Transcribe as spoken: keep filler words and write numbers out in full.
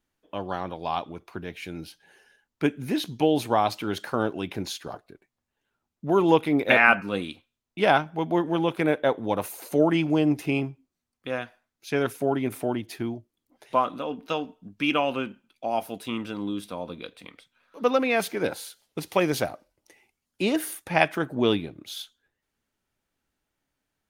around a lot with predictions, but this Bulls roster is currently constructed. We're looking at badly. Yeah, we're we're looking at, at what, a forty win team. Yeah, say they're forty and forty-two, but they'll they'll beat all the awful teams and lose to all the good teams. But let me ask you this: let's play this out. If Patrick Williams